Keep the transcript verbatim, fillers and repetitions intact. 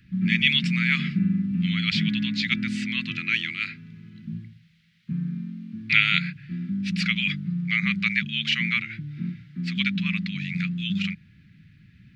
根に持つなよ。お前は仕事と違ってスマートじゃないよな。ああ、ふつかごマンハッタンでオークションがある。そこでとある盗品がオークション